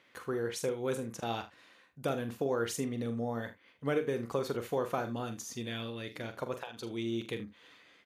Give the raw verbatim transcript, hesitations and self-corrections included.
career. So it wasn't uh, done in four, see me no more. It might have been closer to four or five months, you know, like a couple of times a week. And